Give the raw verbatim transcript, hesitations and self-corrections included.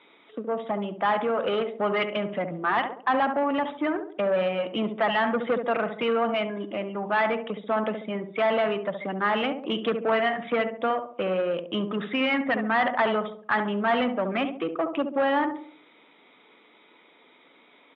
riesgo sanitario es poder enfermar a la población, eh, instalando ciertos residuos en, en lugares que son residenciales, habitacionales y que puedan, cierto, eh, inclusive enfermar a los animales domésticos que puedan